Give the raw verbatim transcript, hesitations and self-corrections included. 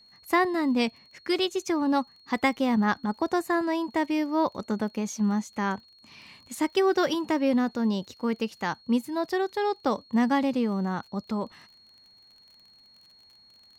三男で副理事長の畠山誠さんのインタビューをお届けしました。で先ほどインタビューの後に聞こえてきた水のちょろちょろっと流れるような音、